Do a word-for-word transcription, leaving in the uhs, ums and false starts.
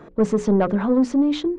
Was this another hallucination?